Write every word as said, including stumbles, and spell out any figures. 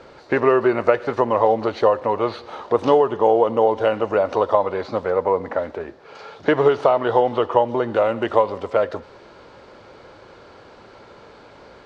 People are being evicted from their homes at short notice, with nowhere to go and no alternative rental accommodation available in the county. People whose family homes are crumbling down because of defective